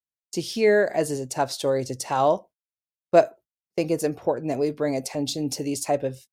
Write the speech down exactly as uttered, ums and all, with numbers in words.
to hear, as is a tough story to tell, but I think it's important that we bring attention to these type of